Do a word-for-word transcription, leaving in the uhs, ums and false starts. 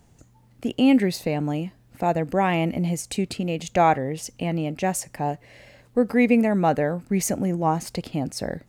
The Andrews family, Father Brian and his two teenage daughters, Annie and Jessica, were grieving their mother, recently lost to cancer.